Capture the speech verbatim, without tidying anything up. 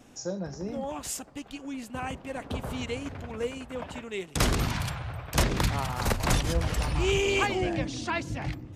Assim? Nossa, peguei o sniper aqui, virei, pulei e dei um tiro nele. Ah, meu Deus. Ih,